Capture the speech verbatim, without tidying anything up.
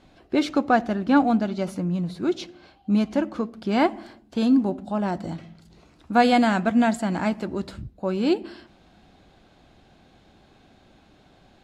besh ko'paytirilgan o'n darajasi minus uch metr kubga teng bo'lib qoladi. Va yana bir narsani aytib o'tib qo'yay.